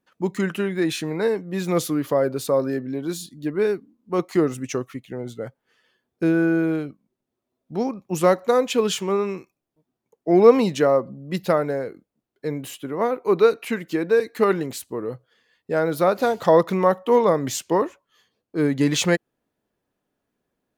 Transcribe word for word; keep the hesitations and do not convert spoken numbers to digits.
Bu kültür değişimine biz nasıl bir fayda sağlayabiliriz gibi bakıyoruz birçok fikrimizle. Eee, bu uzaktan çalışmanın olamayacağı bir tane endüstri var. O da Türkiye'de curling sporu. Yani zaten kalkınmakta olan bir spor. Eee, gelişmek